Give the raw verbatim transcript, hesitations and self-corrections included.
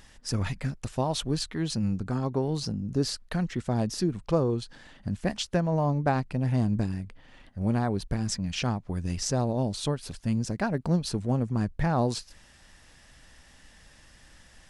So I got the false whiskers and the goggles and this countrified suit of clothes and fetched them along back in a handbag. And when I was passing a shop where they sell all sorts of things, I got a glimpse of one of my pals